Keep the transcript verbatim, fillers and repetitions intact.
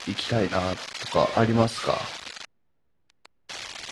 行きたいなとかありますか？